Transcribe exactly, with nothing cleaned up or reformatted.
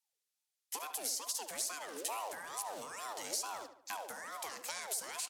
Get up to sixty percent off Burns Memorial Day sale at burn dot com slash